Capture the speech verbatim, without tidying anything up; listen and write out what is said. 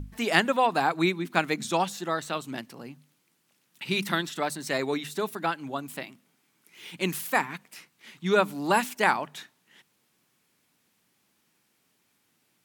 At the end of all that, we, we've kind of exhausted ourselves mentally. He turns to us and says, well, you've still forgotten one thing. In fact, you have left out